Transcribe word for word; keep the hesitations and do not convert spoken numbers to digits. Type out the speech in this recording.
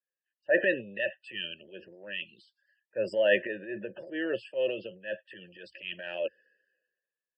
Type in Neptune with rings, because like the clearest photos of Neptune just came out.